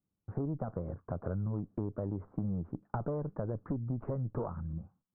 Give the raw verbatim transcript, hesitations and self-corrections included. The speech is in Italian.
ferita aperta tra noi e i palestinesi, aperta da più di cento anni.